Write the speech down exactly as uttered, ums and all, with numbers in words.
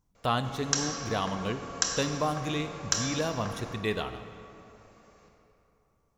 താൻചെങ്മു ഗ്രാമങ്ങൾ തെംബാംഗിലെ ഗീല വംശത്തിൻ്റെതാണ്.